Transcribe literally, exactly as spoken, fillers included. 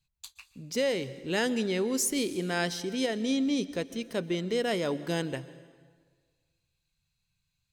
Je, rangi nyeusi inaashiria nini katika bendera ya Uganda?